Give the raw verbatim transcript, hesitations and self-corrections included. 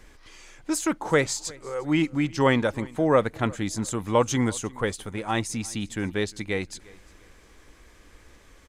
This request, uh, we, we joined, I think, four other countries in sort of lodging this request for the I C C to investigate